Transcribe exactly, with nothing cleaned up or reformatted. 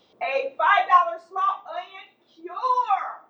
A five dollar small onion cure.